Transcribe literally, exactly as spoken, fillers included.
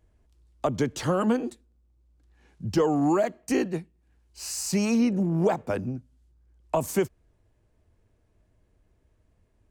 a determined, directed seed weapon of fifty.